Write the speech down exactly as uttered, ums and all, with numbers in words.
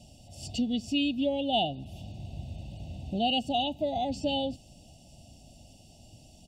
to receive your love. Let us offer ourselves